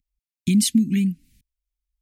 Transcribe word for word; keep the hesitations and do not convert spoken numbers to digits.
Indsmugling.